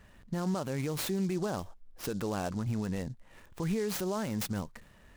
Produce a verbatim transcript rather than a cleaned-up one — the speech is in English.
"Now, mother, you'll soon be well," said the lad when he went in, "for here's the lion's milk."